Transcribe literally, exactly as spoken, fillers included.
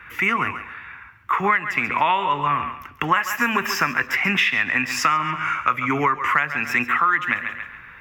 feeling quarantined, all alone. Bless them with some attention and some of your presence, encouragement.